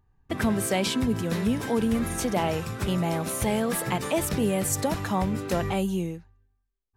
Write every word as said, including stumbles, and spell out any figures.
The conversation with your new audience today. Email sales at s b s dot com dot a u.